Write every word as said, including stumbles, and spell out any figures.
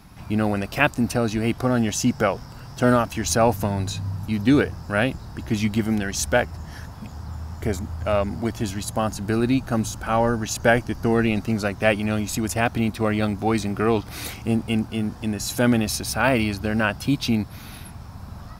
You know, when the captain tells you, hey, put on your seatbelt, turn off your cell phones, you do it, right? Because you give him the respect. Because um, with his responsibility comes power, respect, authority, and things like that. You know, you see what's happening to our young boys and girls in, in, in, in this feminist society is they're not teaching